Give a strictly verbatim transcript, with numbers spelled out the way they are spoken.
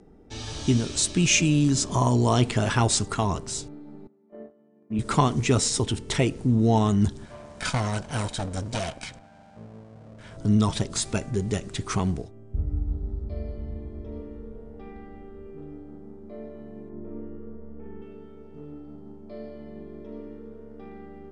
You know, species are like a house of cards. You can't just sort of take one card out of the deck and not expect the deck to crumble.